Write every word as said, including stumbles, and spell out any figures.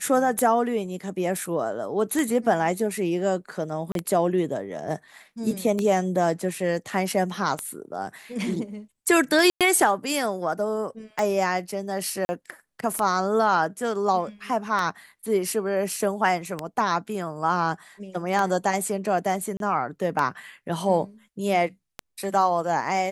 说到焦虑，你可别说了，我自己本来就是一个可能会焦虑的人，一嗯天天的就是贪生怕死的，一就是得一点小病，我都嗯哎呀，真的是可可烦了，就老害嗯，怕自己是不是身患什么大病了，怎么样的，明白。担心这儿担心那儿，对吧？然后嗯你也知道我的，哎。